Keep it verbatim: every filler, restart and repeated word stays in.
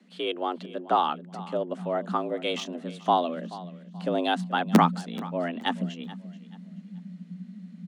He had wanted the dog to kill before a congregation of his followers, killing us by proxy or in effigy.